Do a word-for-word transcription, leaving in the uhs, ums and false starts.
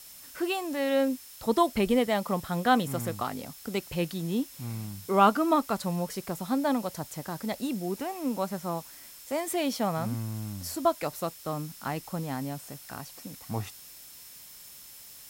흑인들은 더더욱 백인에 대한 그런 반감이 있었을 음. 거 아니에요. 근데 백인이 음. 락 음악과 접목시켜서 한다는 것 자체가 그냥 이 모든 것에서 센세이션한 음. 수밖에 없었던 아이콘이 아니었을까 싶습니다. 멋있